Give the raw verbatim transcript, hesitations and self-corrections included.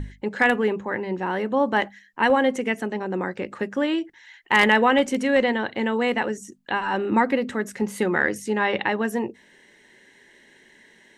incredibly important and valuable, but I wanted to get something on the market quickly. And I wanted to do it in a in a way that was um, marketed towards consumers. You know, I, I wasn't